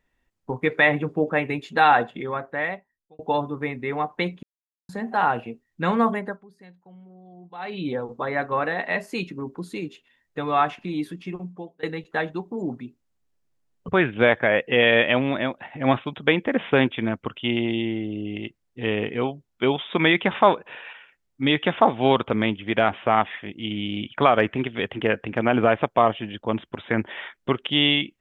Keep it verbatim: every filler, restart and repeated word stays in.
porque perde um pouco a identidade. Eu até concordo vender uma pequena porcentagem, não noventa por cento como o Bahia. O Bahia agora é, é City, Grupo City. Então eu acho que isso tira um pouco da identidade do clube. Pois é, cara, é, é um, é, um é um assunto bem interessante, né? Porque é, eu, eu sou meio que a, fa- meio que a favor também de virar S A F. E, claro, aí tem que ver, tem que, tem que analisar essa parte de quantos por cento, porque